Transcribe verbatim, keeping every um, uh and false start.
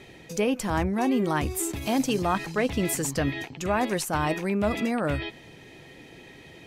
daytime running lights, anti-lock braking system, driver's side remote mirror,